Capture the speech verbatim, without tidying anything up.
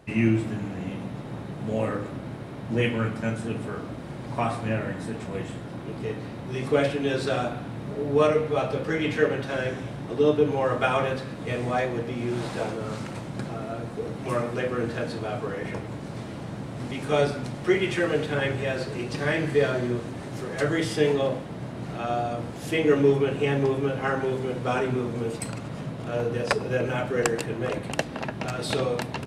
used in the more labor-intensive or cost-mattering situations. Okay. The question is, uh, what about the predetermined time? A little bit more about it and why it would be used on a uh, more labor-intensive operation. Because predetermined time has a time value for every single uh, finger movement, hand movement, arm movement, body movement uh, that's, that an operator can make. Uh, so